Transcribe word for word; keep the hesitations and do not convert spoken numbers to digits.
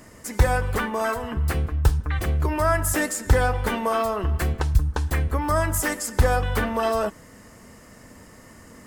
Girl, come on. Come on, sexy girl, come on. Come on, sexy girl, come on.